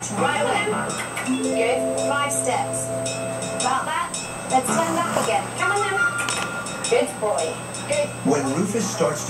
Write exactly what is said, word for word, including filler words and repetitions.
Right leg. Good. Five steps. About that. Let's turn back again. Come on now. Good boy. Good. When Rufus starts to